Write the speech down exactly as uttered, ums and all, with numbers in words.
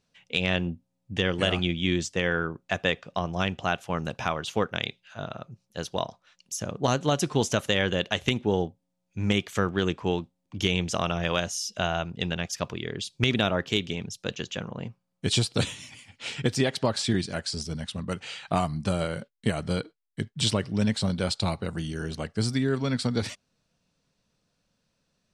and they're letting yeah. you use their Epic Online platform that powers Fortnite uh, as well. So lots, lots of cool stuff there that I think will make for really cool games on iOS um, in the next couple of years. Maybe not arcade games, but just generally. It's just the it's the Xbox Series X is the next one, but um, the yeah the it, just like Linux on desktop every year is like this is the year of Linux on desktop.